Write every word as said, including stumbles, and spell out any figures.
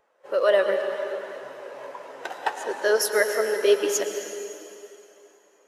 But whatever. So those were from the babysitter.